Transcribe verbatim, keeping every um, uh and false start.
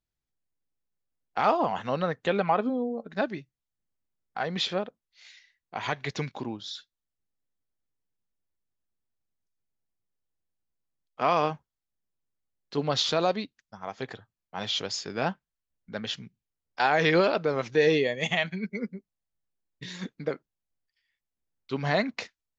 اه احنا قلنا نتكلم عربي واجنبي. اي مش فارق. حاج توم كروز. اه آه. توماس شلبي على فكرة. معلش بس ده، ده مش م- ايوه ده مبدئيا يعني. ده توم هانك.